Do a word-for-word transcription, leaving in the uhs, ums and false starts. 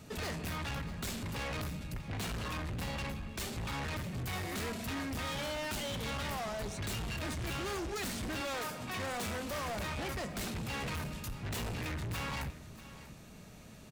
Girls and boys, take it.